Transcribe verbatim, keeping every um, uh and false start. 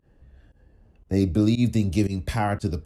They believed in giving power to the